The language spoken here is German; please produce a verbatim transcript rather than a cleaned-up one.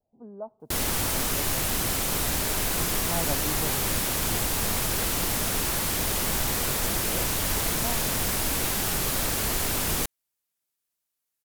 belastet.